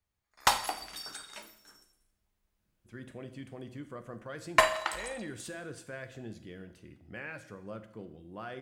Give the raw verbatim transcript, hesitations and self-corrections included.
three twenty-two twenty-two for upfront pricing, and your satisfaction is guaranteed. Master Electrical will light